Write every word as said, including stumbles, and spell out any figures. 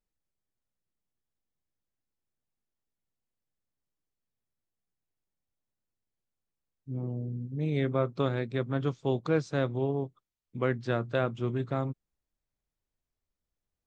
हम्म, नहीं ये बात तो है कि अपना जो फोकस है वो बढ़ जाता है, आप जो भी काम